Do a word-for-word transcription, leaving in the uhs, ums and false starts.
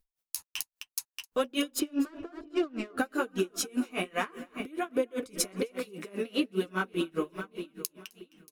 Odiochieng' mathoth ji ong'eyo kaka odiochieng' hera biro bedo tich adek higa ni dwe mabiro.